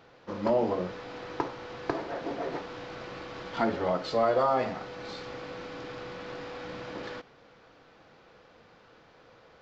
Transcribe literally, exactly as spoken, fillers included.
molar hydroxide ions.